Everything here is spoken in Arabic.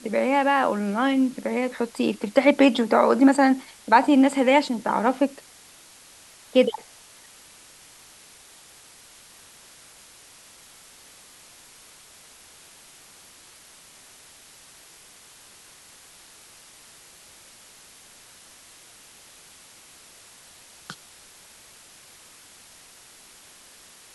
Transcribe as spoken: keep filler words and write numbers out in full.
تبيعيها بقى اونلاين، تبيعيها تحطي تفتحي بيج وتقعدي مثلا تبعتي للناس هدايا عشان تعرفك كده.